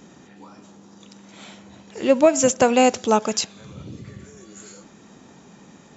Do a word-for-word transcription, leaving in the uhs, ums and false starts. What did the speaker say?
любовь заставляет плакать